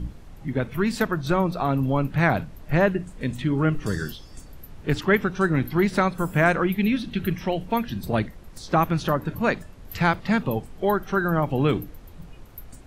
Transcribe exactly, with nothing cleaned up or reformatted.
You've got three separate zones on one pad, head and two rim triggers. It's great for triggering three sounds per pad, or you can use it to control functions like stop and start the click, tap tempo, or triggering off a loop.